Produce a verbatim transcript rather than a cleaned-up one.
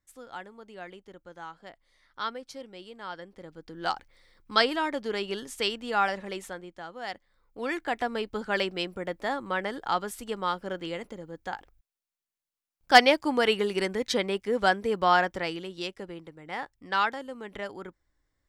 அரசு அனுமதி அளித்திருப்பதாக அமைச்சர் மெய்யநாதன் தெரிவித்துள்ளார். மயிலாடுதுறையில் செய்தியாளர்களை சந்தித்த அவர், உள்கட்டமைப்புகளை மேம்படுத்த மணல் அவசியமாகிறது என தெரிவித்தார். கன்னியாகுமரியில் இருந்து சென்னைக்கு வந்தே பாரத் ரயிலை இயக்க வேண்டும் என நாடாளுமன்ற உறுப்பினர்